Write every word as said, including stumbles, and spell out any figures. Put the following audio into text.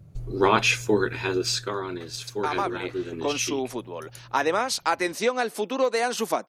Rochefort has a scar on his forehead rather than his con su cheek. Fútbol. Además, atención al futuro de Ansu Fati.